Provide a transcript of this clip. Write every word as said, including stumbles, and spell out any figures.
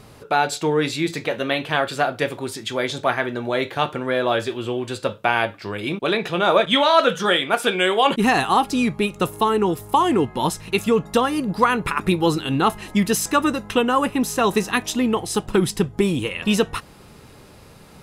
Bad stories used to get the main characters out of difficult situations by having them wake up and realise it was all just a bad dream. Well, in Klonoa, you are the dream! That's a new one! Yeah, after you beat the final, final boss, if your dying grandpappy wasn't enough, you discover that Klonoa himself is actually not supposed to be here. He's a